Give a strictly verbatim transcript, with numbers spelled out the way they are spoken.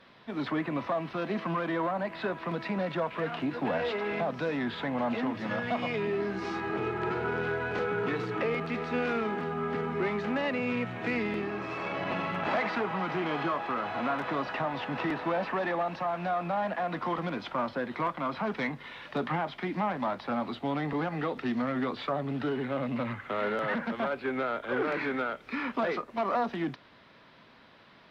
This week in the Fun thirty from Radio one, excerpt from a teenage opera, Keith West. How dare you sing when I'm talking about? Yes, eighty-two brings many fears. Excerpt from a teenage opera, and that, of course, comes from Keith West. Radio one time now, nine and a quarter minutes past eight o'clock, and I was hoping that perhaps Pete Murray might turn up this morning, but we haven't got Pete Murray, we've got Simon D. Oh, no. I know. Imagine that. Imagine that. What, hey. What on earth are you doing?